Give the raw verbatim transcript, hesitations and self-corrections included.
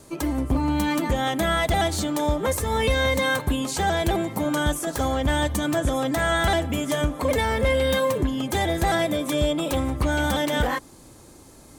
Gana da shi mu masoya na kun shanun kuma su kauna ta mazauna Abidjan. Kuna nan launi jar za na je ni in kwana.